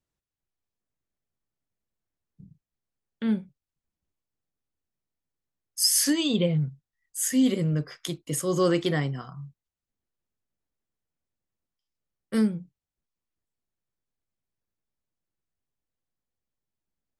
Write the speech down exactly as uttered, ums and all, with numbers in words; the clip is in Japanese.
うん。睡蓮。睡蓮の茎って想像できないな。うん。